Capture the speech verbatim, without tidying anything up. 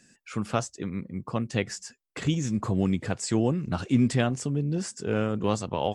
schon fast im, im Kontext Krisenkommunikation, nach intern zumindest. Äh, du hast aber auch